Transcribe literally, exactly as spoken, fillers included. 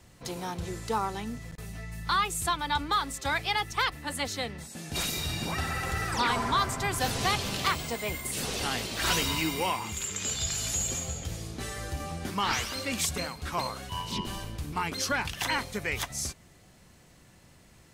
On you, darling. I summon a monster in attack position. My monster's effect activates. I'm cutting you off. My face down card. My trap activates.